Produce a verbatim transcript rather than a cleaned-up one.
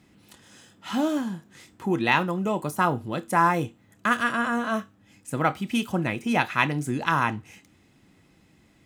ฮ่าพูดแล้วน้องโดก็เศร้าหัวใจอ่ะอ่ะอ่ะอ่ะสำหรับพี่ๆคนไหนที่อยากหาหนังสืออ่าน